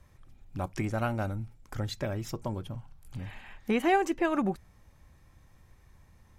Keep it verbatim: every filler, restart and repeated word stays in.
납득이 잘 안 가는 그런 시대가 있었던 거죠. 네. 이 사형집행으로 목